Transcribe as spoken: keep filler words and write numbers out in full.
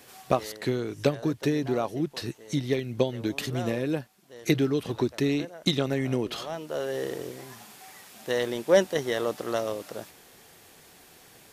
Parce que d'un côté de la route, il y a une bande de criminels et de l'autre côté, il y en a une autre.